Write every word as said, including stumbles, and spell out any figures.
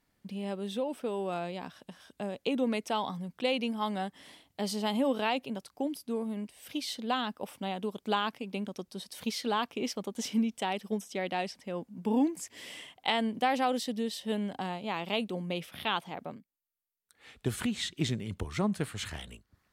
Die hebben zoveel uh, ja, uh, edelmetaal aan hun kleding hangen. Uh, ze zijn heel rijk en dat komt door hun Friese laken. Of nou ja, door het laken. Ik denk dat dat dus het Friese laken is. Want dat is in die tijd rond het jaar duizend heel beroemd. En daar zouden ze dus hun uh, ja, rijkdom mee vergaard hebben. De Fries is een imposante verschijning.